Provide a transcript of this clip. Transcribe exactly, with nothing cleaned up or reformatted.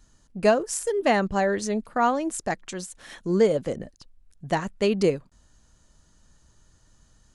Ghosts and vampires and crawling specters live in it. That they do.